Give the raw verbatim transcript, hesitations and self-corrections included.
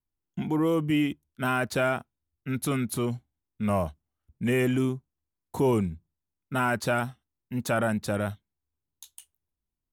mkpụrụ obi na-acha ntụ ntụ nọ n'elu cone na-acha nchara nchara.